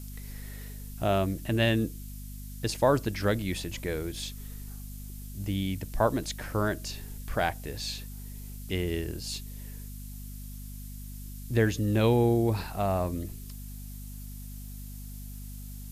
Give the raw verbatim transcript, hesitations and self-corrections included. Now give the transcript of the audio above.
Um, and then as far as the drug usage goes, the department's current practice is there's no um,